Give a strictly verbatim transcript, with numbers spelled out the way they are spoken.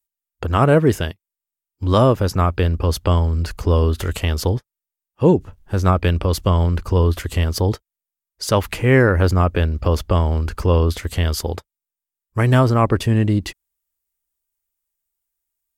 but not everything. Love has not been postponed, closed, or canceled. Hope has not been postponed, closed, or canceled. Self-care has not been postponed, closed, or canceled. Right now is an opportunity to